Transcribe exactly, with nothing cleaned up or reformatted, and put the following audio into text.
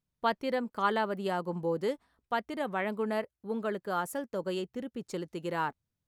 பத்திரம் காலாவதியாகும் போது, பத்திர வழங்குனர் உங்களுக்கு அசல் தொகையை திருப்பிச் செலுத்துகிறார்.